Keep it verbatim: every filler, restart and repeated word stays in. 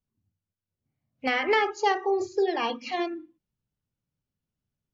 拿那家公司来看。